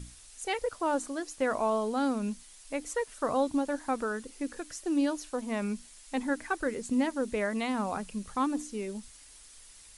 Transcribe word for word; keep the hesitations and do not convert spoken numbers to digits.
Santa Claus lives there all alone, except for Old Mother Hubbard, who cooks the meals for him, and her cupboard is never bare now, I can promise you.